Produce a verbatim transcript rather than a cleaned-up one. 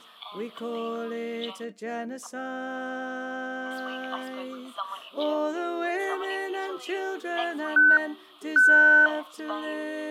We call it a genocide. All the women and children and men deserve to live.